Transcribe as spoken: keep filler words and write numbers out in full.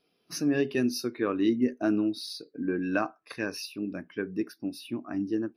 La North American Soccer League annonce le la création d'un club d'expansion à Indianapolis.